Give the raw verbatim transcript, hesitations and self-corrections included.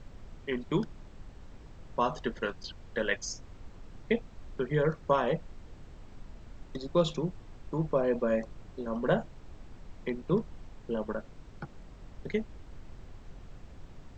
into path difference del x. Okay, so here phi is equals to two pi by lambda into lambda. Okay,